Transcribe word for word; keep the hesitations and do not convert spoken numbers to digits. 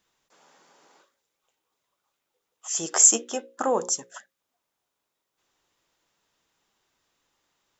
фиксики против